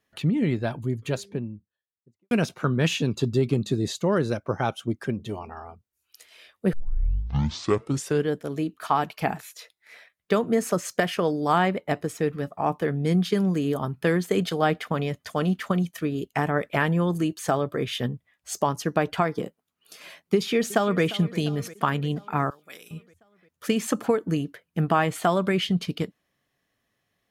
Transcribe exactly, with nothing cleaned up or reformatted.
community that we've just been given us permission to dig into these stories that perhaps we couldn't do on our own. With this episode of the Leap Podcast. Don't miss a special live episode with author Min-Jin Lee on Thursday, July twentieth, twenty twenty-three at our annual Leap celebration, sponsored by Target. This year's this celebration year's theme celebration is Finding Our Way. Please support Leap and buy a celebration ticket